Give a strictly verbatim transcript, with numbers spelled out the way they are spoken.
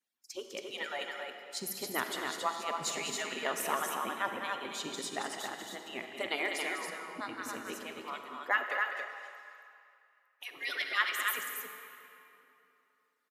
take it. You know, like, like she's kidnapped. She's walking up the street. Nobody else saw anything happening, and she just vanished into thin air. Thin air. So it was like they came along and grabbed her. It really matters.